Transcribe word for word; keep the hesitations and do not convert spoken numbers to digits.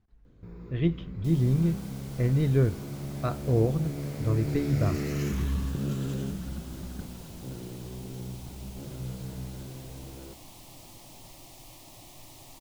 Rick Gilling est né le à Hoorn, dans les Pays-Bas.